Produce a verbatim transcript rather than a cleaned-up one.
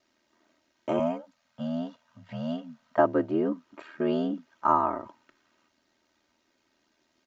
N E V W three R.